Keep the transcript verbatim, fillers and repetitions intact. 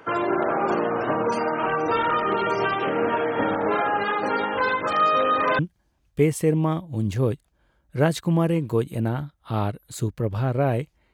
ᱯᱮ ᱥᱮᱨᱢᱟ ᱩᱱ ᱡᱚᱦᱚᱜ ᱨᱟᱡᱽᱠᱩᱢᱟᱨᱮ ᱜᱚᱡ ᱮᱱᱟ ᱟᱨ ᱥᱩᱯᱨᱚᱵᱷᱟ ᱨᱟᱭ